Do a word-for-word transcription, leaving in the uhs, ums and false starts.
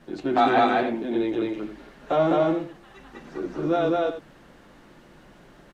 It's living in, in, in England. Um, so that, that